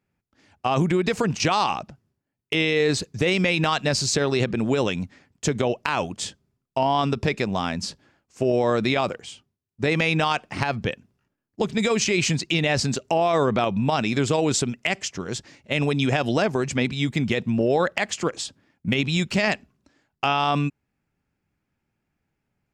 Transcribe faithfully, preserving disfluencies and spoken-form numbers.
uh, who do a different job is they may not necessarily have been willing to go out on the picket lines for the others. They may not have been. Look, negotiations in essence are about money. There's always some extras. And when you have leverage, maybe you can get more extras. Maybe you can. Um,